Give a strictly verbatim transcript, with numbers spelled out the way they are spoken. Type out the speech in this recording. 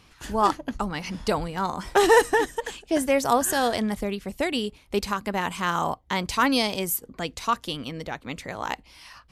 Well, oh my God, don't we all? Because there's also in the thirty for thirty, they talk about how, and Tanya is like talking in the documentary a lot,